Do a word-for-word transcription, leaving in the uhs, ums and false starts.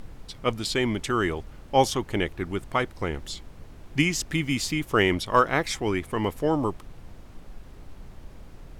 of the same material, also connected with pipe clamps. These P V C frames are actually from a former